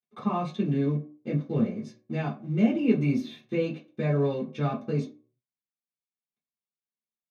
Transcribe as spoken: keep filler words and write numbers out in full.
cost to new employees. Now, many of these fake federal job placement